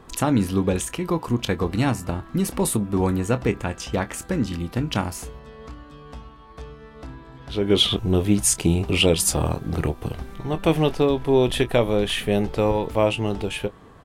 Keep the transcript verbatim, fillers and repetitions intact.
Psami z lubelskiego Kruczego Gniazda nie sposób było nie zapytać, jak spędzili ten czas. Grzegorz Nowicki, żerca grupy. Na pewno to było ciekawe święto, ważne doświadczenie.